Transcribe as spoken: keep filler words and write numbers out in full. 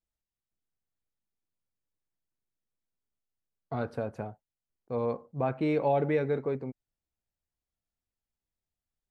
अच्छा अच्छा। तो बाकी और भी अगर कोई तुम।